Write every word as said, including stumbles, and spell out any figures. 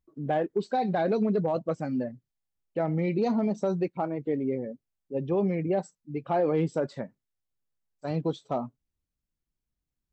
Di, उसका एक dialogue मुझे बहुत पसंद है। क्या मीडिया हमें सच दिखाने के लिए है, या जो मीडिया दिखाए वही सच है? सही कुछ था।